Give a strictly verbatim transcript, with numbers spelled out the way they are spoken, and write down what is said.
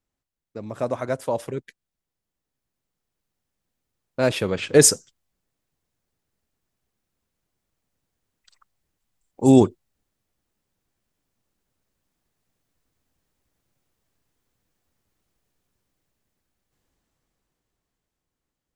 لما خدوا حاجات في افريقيا. ماشي يا باشا، اسال. قول.